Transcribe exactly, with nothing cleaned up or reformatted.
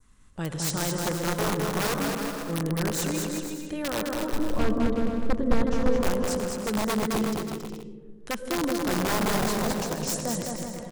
By the side of their mother in the garden or in the nursery, they are openly arguing for the natural rights of femininity, fulfillment by non-aesthetic,